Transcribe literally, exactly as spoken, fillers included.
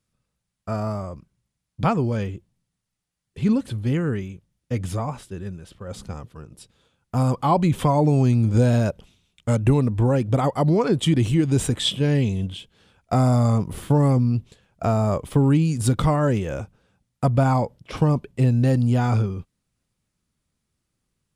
Um, by the way, he looks very exhausted in this press conference. Uh, I'll be following that uh, during the break, but I, I wanted you to hear this exchange uh, from uh, Fareed Zakaria about Trump and Netanyahu.